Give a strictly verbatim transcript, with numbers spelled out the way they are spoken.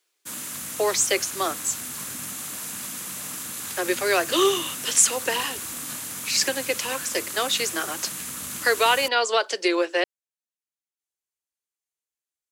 or six months. Now before you're like, oh, that's so bad. She's gonna get toxic. No, she's not. Her body knows what to do with it.